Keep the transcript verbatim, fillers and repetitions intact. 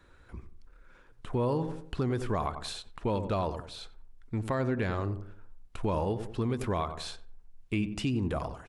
twelve Plymouth Rocks, twelve dollars. And farther down, twelve Plymouth Rocks, eighteen dollars.